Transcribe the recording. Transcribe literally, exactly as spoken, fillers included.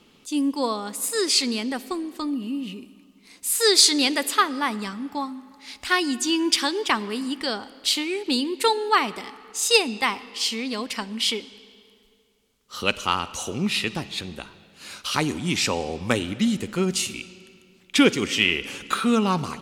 经过四十年的风风雨雨，四十年的灿烂阳光，它已经成长为一个驰名中外的现代石油城市。和它同时诞生的，还有一首美丽的歌曲，这就是科拉玛